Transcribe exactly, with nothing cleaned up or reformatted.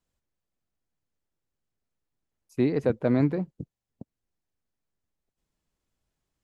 Sí, exactamente.